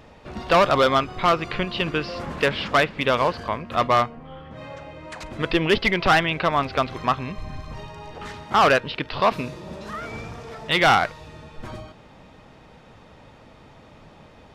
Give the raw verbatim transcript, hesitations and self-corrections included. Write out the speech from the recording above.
Dauert aber immer ein paar Sekündchen, bis der Schweif wieder rauskommt, aber mit dem richtigen Timing kann man es ganz gut machen. Ah, der hat mich getroffen. Egal.